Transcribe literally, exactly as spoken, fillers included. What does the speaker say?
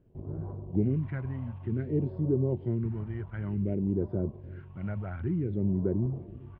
گمان کرده اید که نه ارثی به ما خانواده پیامبر میرسد و نه بهره‌ای از آن میبریم؟